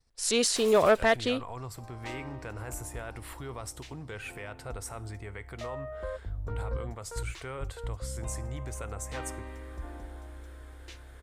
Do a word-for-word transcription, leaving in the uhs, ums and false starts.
Sie, Signor Apache? Dann auch noch so bewegen, dann heißt es ja, du früher warst du unbeschwerter, das haben sie dir weggenommen und haben irgendwas zerstört, doch sind sie nie bis an das Herz gekommen.